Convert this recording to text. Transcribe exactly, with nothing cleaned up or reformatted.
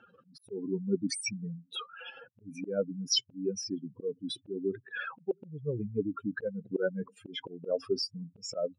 sobre o amadurecimento, baseado nas experiências do próprio Spielberg, um pouco na linha do que o Kenneth Branagh fez com o Belfast no ano passado,